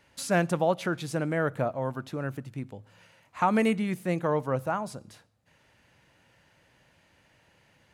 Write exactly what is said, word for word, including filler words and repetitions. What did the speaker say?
percent of all churches in America are over two hundred fifty people. How many do you think are over one thousand?